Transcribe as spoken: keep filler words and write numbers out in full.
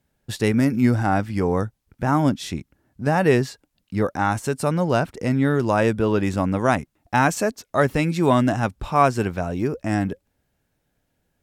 statement, you have your balance sheet. That is your assets on the left and your liabilities on the right. Assets are things you own that have positive value, and